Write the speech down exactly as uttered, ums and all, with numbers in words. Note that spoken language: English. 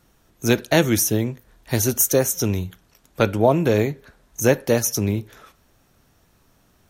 that everything has its destiny, but one day that destiny